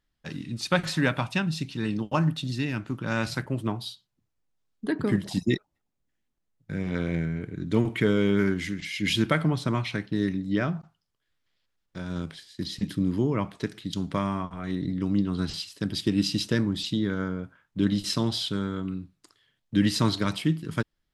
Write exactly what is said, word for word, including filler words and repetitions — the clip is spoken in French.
C'est pas que ça lui appartient, mais c'est qu'il a le droit de l'utiliser un peu à sa convenance. Il peut D'accord. l'utiliser. Euh, donc, euh, je ne sais pas comment ça marche avec l'I A, euh, parce que c'est c'est tout nouveau. Alors peut-être qu'ils ont pas, ils l'ont mis dans un système, parce qu'il y a des systèmes aussi euh, de licence, euh, de licence gratuite. Enfin,